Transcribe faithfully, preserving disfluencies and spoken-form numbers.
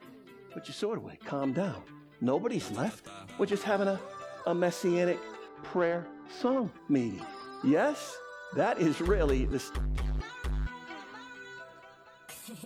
Put your sword away. Calm down. Nobody's left. We're just having a, a messianic prayer song meeting. Yes, that is really the...